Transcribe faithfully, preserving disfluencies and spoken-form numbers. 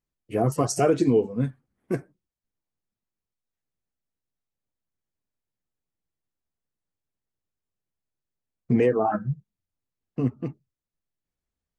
Já afastaram de novo, né? Melar, né?